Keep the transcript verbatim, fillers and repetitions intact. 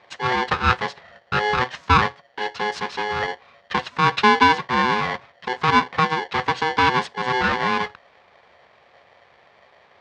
Join the office on March fourth, eighteen sixty-one. Just fourteen days earlier, Confederate President Jefferson Davis was inaugurated.